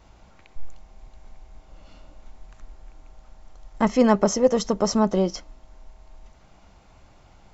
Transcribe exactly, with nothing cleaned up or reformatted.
афина посоветуй что посмотреть